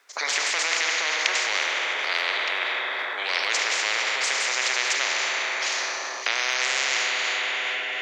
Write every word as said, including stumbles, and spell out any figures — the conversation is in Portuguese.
Consigo fazer aquele caldo por fora. O arroz por fora eu não consigo fazer direito, não.